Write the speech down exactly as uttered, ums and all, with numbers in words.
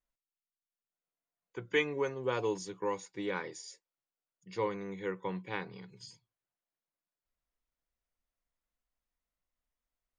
The penguin waddles across the ice, joining her companions.